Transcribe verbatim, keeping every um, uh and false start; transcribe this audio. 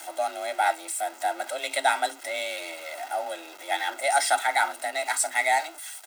موضوع النويبع دي، فانت ما تقولي كده عملت ايه اول، يعني ايه اشهر حاجه عملتها هناك، احسن حاجه يعني؟